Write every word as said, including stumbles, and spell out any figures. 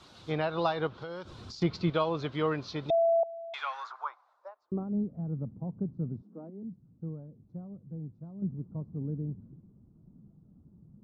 In Adelaide or Perth, sixty dollars if you're in Sydney, fifty dollars a week. That's money out of the pockets of Australians who are being challenged with cost of living